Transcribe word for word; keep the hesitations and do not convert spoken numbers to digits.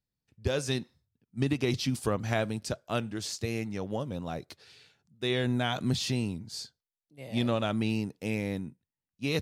doesn't mitigate you from having to understand your woman. Like, they're not machines. Yeah. You know what I mean? And yeah,